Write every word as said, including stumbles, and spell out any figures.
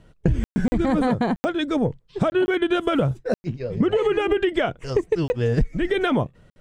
How did it go? How did it better? Me do it, nigga. You're stupid. Nigga, number.